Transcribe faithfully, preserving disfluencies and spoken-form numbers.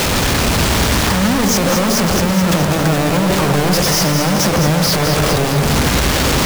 Улица Кросов, Центр Договоров, Подольск, семнадцать, ноль сорок три.